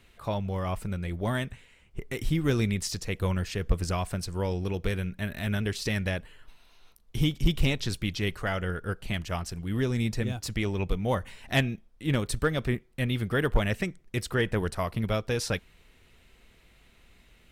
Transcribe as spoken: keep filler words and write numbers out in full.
call more often than they weren't. He really needs to take ownership of his offensive role a little bit and, and, and understand that he he can't just be Jay Crowder or Cam Johnson. We really need him yeah. to be a little bit more. And, you know, to bring up an even greater point, I think it's great that we're talking about this. Like,